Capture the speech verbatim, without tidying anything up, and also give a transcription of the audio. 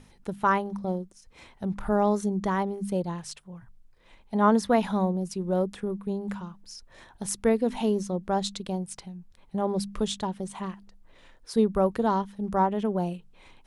the fine clothes, and pearls and diamonds they'd asked for. And on his way home, as he rode through a green copse, a sprig of hazel brushed against him and almost pushed off his hat. So he broke it off and brought it away,